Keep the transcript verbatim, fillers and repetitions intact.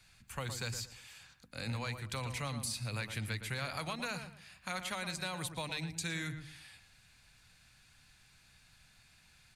process in the wake of Donald Trump's election victory. I, I wonder how China is now responding to